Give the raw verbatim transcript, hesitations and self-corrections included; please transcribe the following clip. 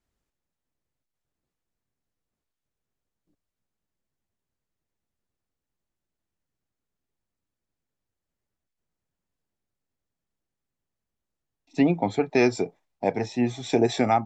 Sim, com certeza. É preciso selecionar